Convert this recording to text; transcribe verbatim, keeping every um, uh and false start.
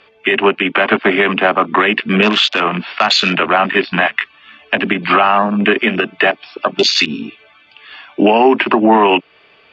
It would be better for him to have a great millstone fastened around his neck and to be drowned in the depth of the sea. Woe to the world